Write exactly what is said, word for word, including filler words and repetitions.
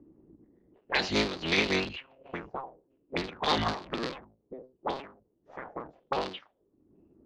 As he was leaving, we almost